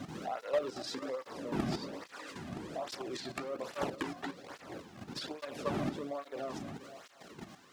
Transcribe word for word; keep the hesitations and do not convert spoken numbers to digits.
Uh, that was a superb performance. Absolutely superb. I felt swollen from one and a half.